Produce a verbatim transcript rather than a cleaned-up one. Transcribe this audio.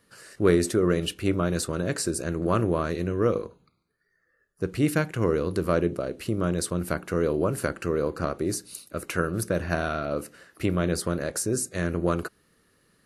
ways to arrange p minus one x's and one y in a row. The p factorial divided by p minus one factorial one factorial copies of terms that have p minus one x's and one